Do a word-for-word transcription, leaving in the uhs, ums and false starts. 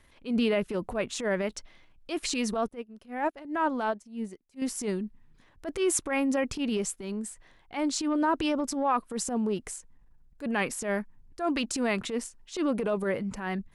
Indeed, I feel quite sure of it, if she is well taken care of and not allowed to use it too soon. But these sprains are tedious things, and she will not be able to walk for some weeks. Good night, sir. Don't be too anxious. She will get over it in time,